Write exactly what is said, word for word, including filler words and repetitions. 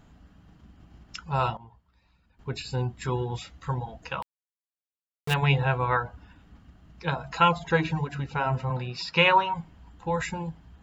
um, which is in joules per mole Kelvin. Then we have our uh, concentration, which we found from the scaling portion